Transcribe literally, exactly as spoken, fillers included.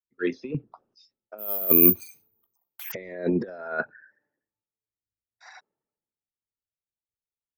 Gracie. Um, and uh,